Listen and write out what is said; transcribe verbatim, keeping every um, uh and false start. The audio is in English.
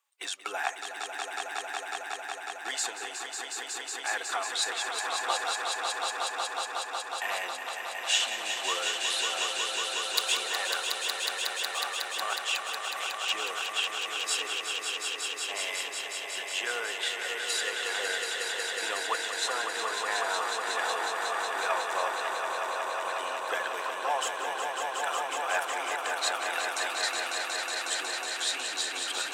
is black. Recently, I had a conversation with my mother, and she was, she had a lunch with a judge, and the judge said to her, you know, what your son doing now, you know, we all thought that when he graduated from law school, you know, after he had done some of the other things, he was doing overseas, he was going to